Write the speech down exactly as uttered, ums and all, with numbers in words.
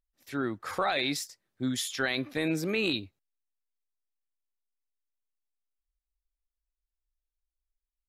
through Christ who strengthens me.